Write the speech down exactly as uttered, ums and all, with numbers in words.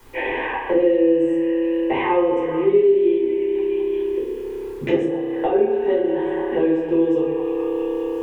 is how it's really just opened those doors of